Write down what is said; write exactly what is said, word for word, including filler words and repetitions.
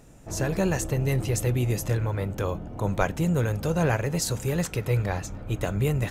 Salgan las tendencias de vídeos del momento, compartiéndolo en todas las redes sociales que tengas y también